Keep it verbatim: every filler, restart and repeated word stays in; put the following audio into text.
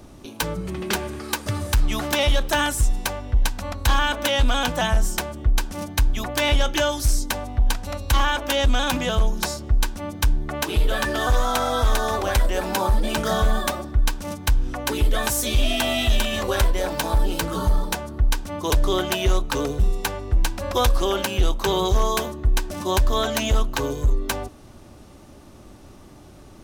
You pay your tax, I pay my tax. You pay your bills, I pay my bills. We don't know where the money go. We don't see where the money go. Coco Lioko, Coco Lioko, Coco Lioko.